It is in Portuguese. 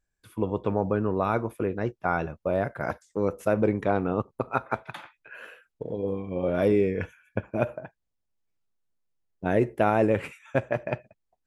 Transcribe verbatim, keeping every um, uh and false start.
Tu falou, vou tomar um banho no lago. Eu falei, na Itália. Qual é a cara? Não sai brincar, não. Pô, aí, na Itália.